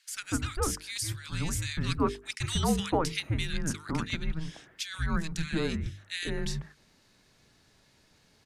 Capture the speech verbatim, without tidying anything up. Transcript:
So there's no excuse really, is there? Like, we can all find ten minutes, or we can even during the day, and